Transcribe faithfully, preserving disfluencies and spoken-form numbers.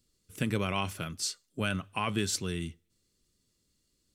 think about offense when obviously